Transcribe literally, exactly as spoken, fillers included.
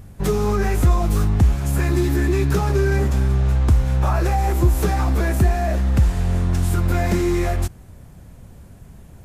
Tous les autres, c'est ni vu ni connu. Allez vous faire baiser, ce pays est